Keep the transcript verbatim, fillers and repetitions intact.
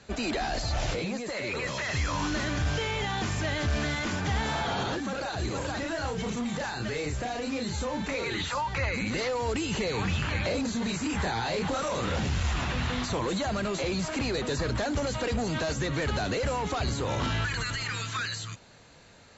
Mentiras en estéreo. Mentiras en Alfa Radio te da la oportunidad de estar en el showcase, el showcase de Origen, Origen en su visita a Ecuador. Solo llámanos e inscríbete acertando las preguntas de verdadero o falso.